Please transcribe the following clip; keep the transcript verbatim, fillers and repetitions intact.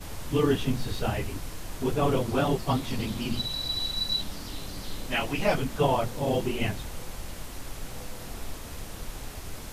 flourishing society without a well-functioning media. Now, we haven't got all the answers.